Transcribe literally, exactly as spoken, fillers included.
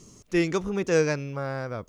จีนก็เพิ่งไปเจอกันมาแบบ